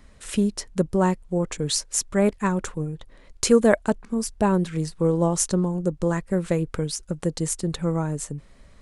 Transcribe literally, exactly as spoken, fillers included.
feet the black waters spread outward, till their utmost boundaries were lost among the blacker vapors of the distant horizon.